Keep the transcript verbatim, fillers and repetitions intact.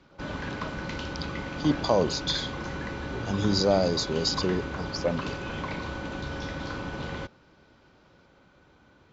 He paused, and his eyes were still unfriendly.